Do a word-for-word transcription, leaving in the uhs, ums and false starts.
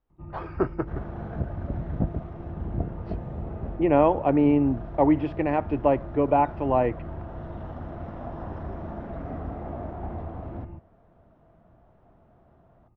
You know, I mean, are we just gonna have to like go back to like